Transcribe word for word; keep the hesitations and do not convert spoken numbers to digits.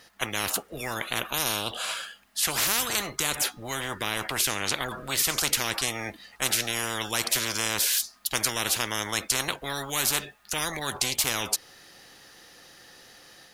enough or at all. So how in-depth were your buyer personas? Are we simply talking engineer, like to do this, spends a lot of time on LinkedIn, or was it far more detailed?